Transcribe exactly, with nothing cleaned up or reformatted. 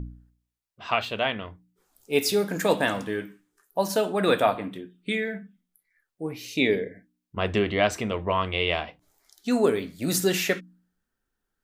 How should I know? It's your control panel, dude. Also, where do I talk into? Here or here? My dude, you're asking the wrong A I. You were a useless ship.